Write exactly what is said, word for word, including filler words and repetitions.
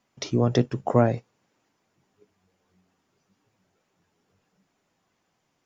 He wanted to cry.